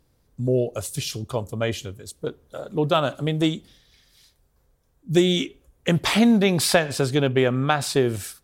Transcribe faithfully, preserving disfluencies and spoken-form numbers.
more official confirmation of this. But uh, Lord Dannatt, I mean, the the impending sense there's going to be a massive